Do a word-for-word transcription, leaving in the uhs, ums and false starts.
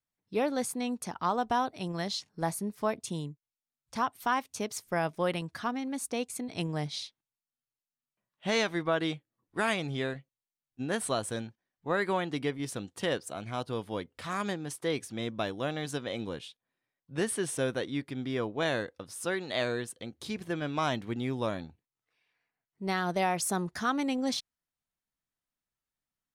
You're listening to All About English, Lesson fourteen. Top five tips for avoiding common mistakes in English. Hey everybody, Ryan here. In this lesson, we're going to give you some tips on how to avoid common mistakes made by learners of English. This is so that you can be aware of certain errors and keep them in mind when you learn. Now, there are some common English